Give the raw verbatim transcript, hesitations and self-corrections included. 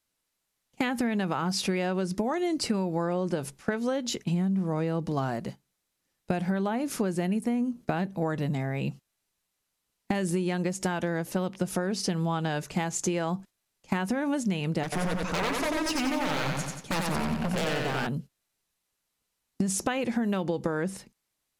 Catherine of Austria was born into a world of privilege and royal blood, but her life was anything but ordinary. As the youngest daughter of Philip the First and Juana of Castile, Catherine was named after her powerful maternal aunt, Catherine of Aragon. Despite her noble birth,